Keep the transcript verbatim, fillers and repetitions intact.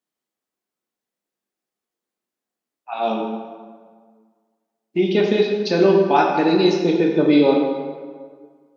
हाँ, ठीक है फिर चलो बात करेंगे इस पे फिर कभी और।